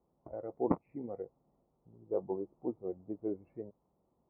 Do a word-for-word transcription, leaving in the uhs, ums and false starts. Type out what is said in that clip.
Аэропорт Чиморы нельзя было использовать без разрешения